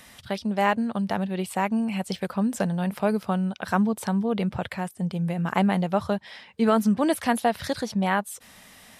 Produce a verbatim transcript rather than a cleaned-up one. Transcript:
sprechen werden. Und damit würde ich sagen, herzlich willkommen zu einer neuen Folge von Rambo Zambo, dem Podcast, in dem wir immer einmal in der Woche über unseren Bundeskanzler Friedrich Merz